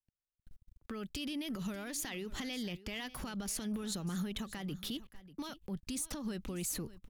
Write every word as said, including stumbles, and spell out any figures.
প্ৰতিদিনে ঘৰৰ চাৰিওফালে লেতেৰা খোৱা বাচনবোৰ জমা হৈ থকা দেখি মই অতিষ্ঠ হৈ পৰিছোঁ।